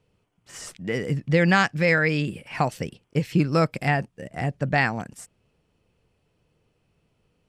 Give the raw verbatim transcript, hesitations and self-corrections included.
they're not very healthy if you look at at the balance.